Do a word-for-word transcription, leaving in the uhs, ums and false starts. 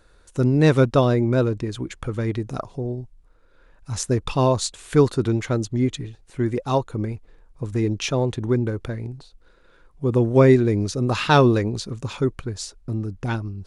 the never-dying melodies which pervaded that hall, as they passed, filtered and transmuted through the alchemy of the enchanted window panes, were the wailings and the howlings of the hopeless and the damned.